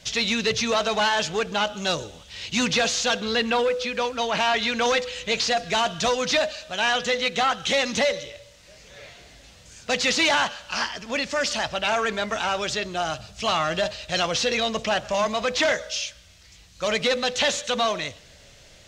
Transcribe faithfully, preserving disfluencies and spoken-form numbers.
to you that you otherwise would not know. You just suddenly know it. You don't know how you know it except God told you. But I'll tell you, God can tell you. But you see, I, I, when it first happened, I remember I was in uh, Florida, and I was sitting on the platform of a church, going to give them a testimony